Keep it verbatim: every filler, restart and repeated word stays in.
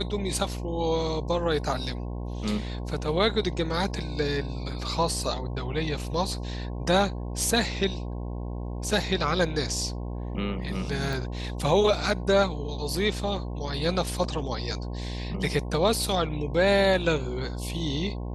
بدهم يسافروا بره يتعلموا. مم. فتواجد الجامعات ال- ال- الخاصة أو الدولية في مصر ده سهل سهل على الناس. مم. ال- فهو أدى وظيفة معينة في فترة معينة، مم. لكن التوسع المبالغ فيه